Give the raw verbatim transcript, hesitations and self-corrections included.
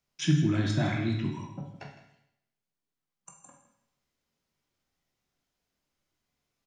Sekula ez da argituko.